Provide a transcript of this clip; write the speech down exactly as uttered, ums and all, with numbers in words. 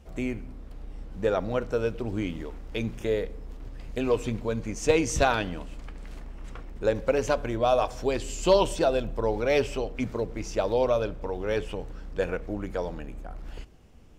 de la muerte de Trujillo, en que en los cincuenta y seis años la empresa privada fue socia del progreso y propiciadora del progreso de República Dominicana.